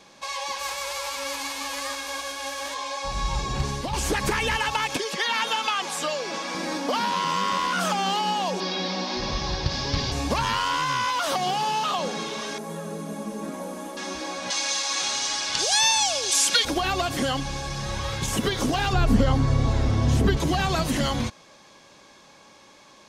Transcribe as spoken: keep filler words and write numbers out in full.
Speak well of him. Speak well of him. Speak well of him.